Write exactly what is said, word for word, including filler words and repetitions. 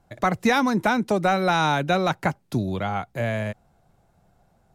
Partiamo intanto dalla, dalla cattura. Eh,